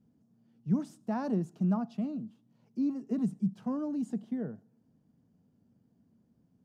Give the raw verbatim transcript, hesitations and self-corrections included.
Your status cannot change. It is eternally secure.